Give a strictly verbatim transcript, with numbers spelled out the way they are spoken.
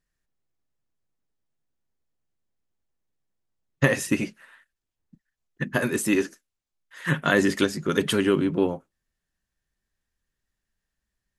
Sí, sí es, ah, sí es clásico. De hecho, yo vivo,